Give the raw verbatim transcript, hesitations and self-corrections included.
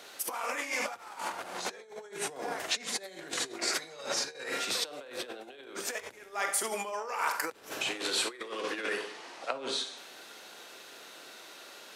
Stay away from her. She's dangerous in Steelers City. She's somebody's in the news. Take it like to Morocco. She's a sweet little beauty. I was